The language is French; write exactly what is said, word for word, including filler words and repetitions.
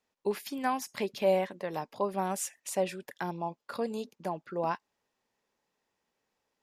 Aux finances précaires de la province s'ajoute un manque chronique d'emplois.